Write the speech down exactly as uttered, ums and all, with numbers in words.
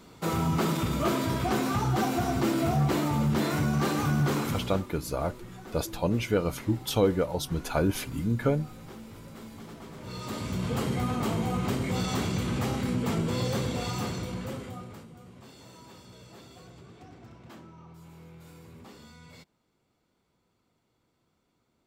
Verstand gesagt, dass tonnenschwere Flugzeuge aus Metall fliegen können?